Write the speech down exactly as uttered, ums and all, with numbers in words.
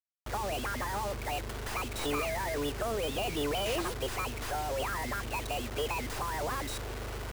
Sorry, not the whole trip. But here we fully busy way. Besides, so we are not getting beaten for once.